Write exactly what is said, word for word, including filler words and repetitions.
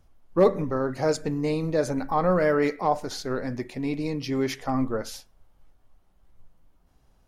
Rotenberg has been named as an honorary officer in the Canadian Jewish Congress.